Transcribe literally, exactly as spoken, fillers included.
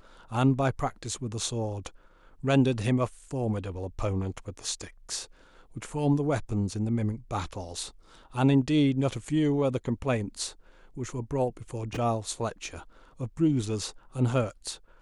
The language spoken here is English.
and by practice with the sword, rendered him a formidable opponent with the sticks, which formed the weapons in the mimic battles, and indeed not a few were the complaints which were brought before Giles Fletcher of bruises and hurts